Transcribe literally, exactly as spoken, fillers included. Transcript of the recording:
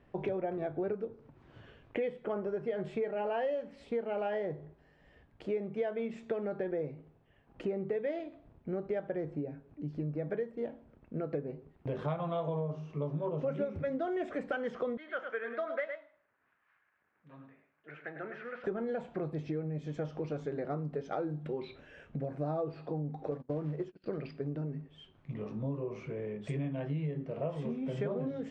que ahora me acuerdo, que es cuando decían Sierra Laez, Sierra Laez, quien te ha visto no te ve, quien te ve no te aprecia, y quien te aprecia no te ve. ¿Dejaron algo los, los moros? Pues aquí? Los pendones que están escondidos, pero ¿en dónde? ¿Dónde? Los pendones son los que van en las procesiones, esas cosas elegantes, altos, bordados con cordones, esos son los pendones. ¿Y los moros eh, tienen allí enterrados sí, los pendones? Según,